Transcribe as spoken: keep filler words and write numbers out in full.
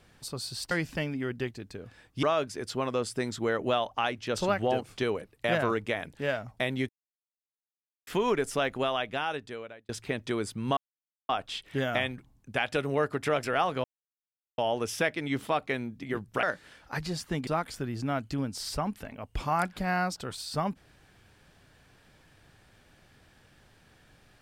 So it's the very thing that you're addicted to. Drugs, it's one of those things where, well, I just Selective. won't do it ever yeah. again. Yeah. And you food, it's like, well, I got to do it. I just can't do as much. Yeah. And that doesn't work with drugs or alcohol. The second you fucking your I just think it sucks that he's not doing something, a podcast or something.